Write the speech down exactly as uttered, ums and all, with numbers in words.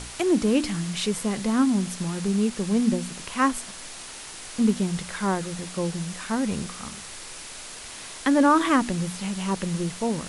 In the daytime she sat down once more beneath the windows of the castle, and began to card with her golden carding comb. And then all happened as it had happened before.